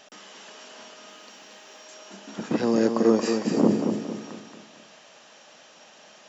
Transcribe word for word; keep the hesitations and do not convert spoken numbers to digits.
белая кровь.